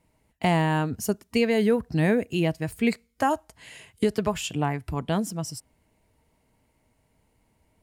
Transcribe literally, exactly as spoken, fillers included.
Eh, så att det vi har gjort nu är att vi har flyttat Göteborgs livepodden som alltså